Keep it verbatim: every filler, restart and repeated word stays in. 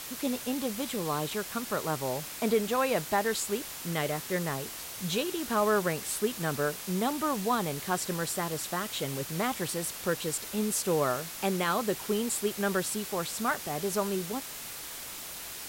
you can individualize your comfort level and enjoy a better sleep night after night. J D Power ranks Sleep Number number one in customer satisfaction with mattresses purchased in-store. And now the Queen Sleep Number C four Smart Bed is only one...